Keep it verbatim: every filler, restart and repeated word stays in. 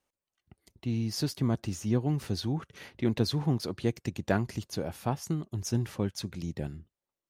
Die Systematisierung versucht, die Untersuchungsobjekte gedanklich zu erfassen und sinnvoll zu gliedern.